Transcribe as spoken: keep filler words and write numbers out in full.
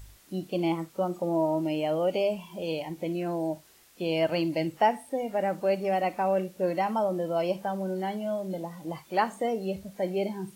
y quienes actúan como mediadores eh, han tenido que reinventarse para poder llevar a cabo el programa, donde todavía estamos en un año donde las, las clases y estos talleres han